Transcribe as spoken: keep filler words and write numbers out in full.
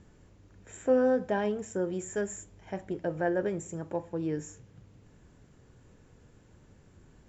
fur dyeing services have been available in Singapore for years